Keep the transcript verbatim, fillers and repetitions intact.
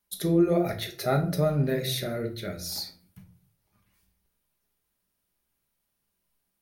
Postulo aĉetanton ne ŝarĝas.